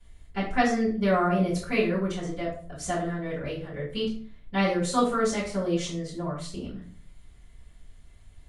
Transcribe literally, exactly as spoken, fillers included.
At present, there are in its crater, which has a depth of seven hundred or eight hundred feet, neither sulfurous exhalations nor steam.